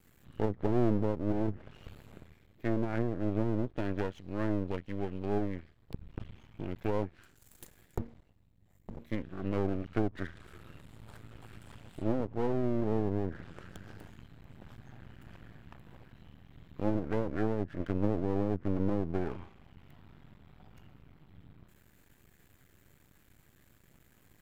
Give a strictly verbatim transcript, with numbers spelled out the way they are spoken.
Fuck on, but man. Came out here and Arizona, this thing got some rain like you wasn't blowing. Like, well, keep the remote in the picture. Look, way over here. Going that direction to look away from the mobile.